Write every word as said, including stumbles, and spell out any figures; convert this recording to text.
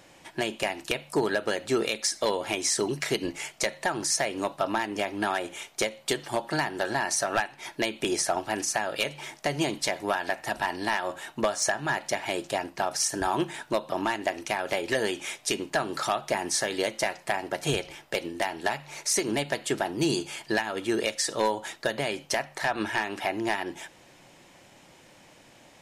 ในการเก็บกู้ระเบิด ยู เอ็กซ์ โอ ให้สูงขึ้นจะต้องใช้งบประมาณอย่างน้อย เจ็ดจุดหก ล้านดอลลาร์สหรัฐในปีสองพันยี่สิบเอ็ดแต่เนื่องจากว่ารัฐบาลลาวบ่สามารถจะให้การตอบสนองงบประมาณดังกล่าวได้เลยจึงต้องขอการช่วยเหลือจากต่างประเทศเป็นด้านหลักซึ่งในปัจจุบันนี้ลาว ยู เอ็กซ์ โอ ก็ได้จัดทำหางแผนงาน